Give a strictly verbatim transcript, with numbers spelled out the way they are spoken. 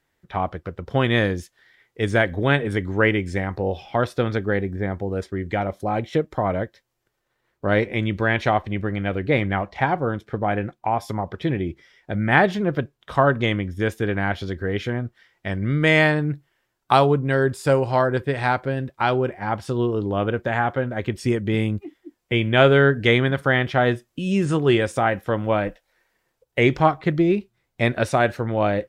topic. But the point is, is that Gwent is a great example. Hearthstone's a great example of this, where you've got a flagship product, right? And you branch off and you bring another game. Now, taverns provide an awesome opportunity. Imagine if a card game existed in Ashes of Creation, and man, I would nerd so hard if it happened. I would absolutely love it if that happened. I could see it being another game in the franchise, easily aside from what A P O C could be, and aside from what